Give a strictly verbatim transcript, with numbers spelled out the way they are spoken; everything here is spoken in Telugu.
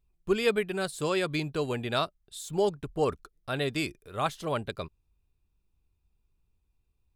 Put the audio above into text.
పులియబెట్టిన సోయా బీన్తో వండిన స్మోక్డ్ పోర్క్ అనేది రాష్ట్ర వంటకం.